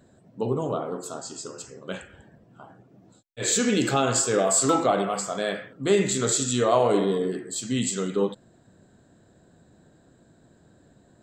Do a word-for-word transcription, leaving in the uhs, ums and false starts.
僕の方がよく三振してましたけどね。はい、守備に関してはすごくありましたね。ベンチの指示を仰いで守備位置の移動。